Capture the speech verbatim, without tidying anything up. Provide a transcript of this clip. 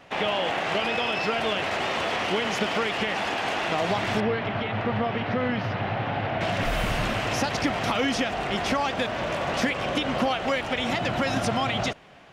Goal, running on adrenaline, wins the free kick. Oh, wonderful work again from Robbie Kruse. Such composure. He tried the trick, it didn't quite work, but he had the presence of mind. He just